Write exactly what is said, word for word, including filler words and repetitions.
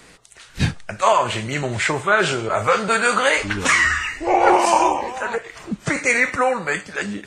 Attends, j'ai mis mon chauffage à vingt-deux degrés. Oh, il a pété les plombs, le mec, il a dit.